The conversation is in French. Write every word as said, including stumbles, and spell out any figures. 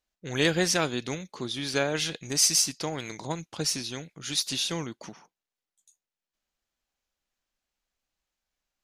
On les réservait donc aux usages nécessitant une grande précision, justifiant le coût.